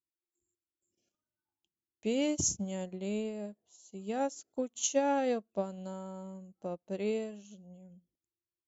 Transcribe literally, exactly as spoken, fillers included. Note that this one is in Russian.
песня лепс я скучаю по нам по прежним